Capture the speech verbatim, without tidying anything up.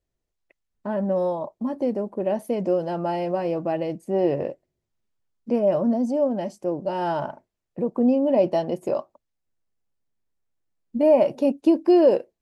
あの、待てど暮らせど名前は呼ばれず、で、同じような人がろくにんぐらいいたんですよ。で、結局、